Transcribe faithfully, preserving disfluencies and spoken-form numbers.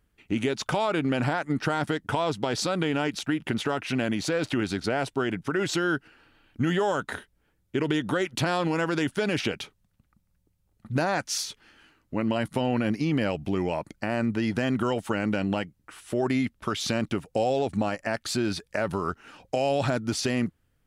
He gets caught in Manhattan traffic caused by Sunday night street construction, and he says to his exasperated producer, "New York, it'll be a great town whenever they finish it." That's when my phone and email blew up, and the then-girlfriend and like forty percent of all of my exes ever all had the same